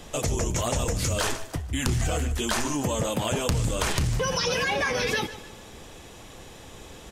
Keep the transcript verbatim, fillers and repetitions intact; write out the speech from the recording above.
అపూరు బాగా హుషారు ఈడుంటాడంటే ఊరు వాడ మాయా బజారు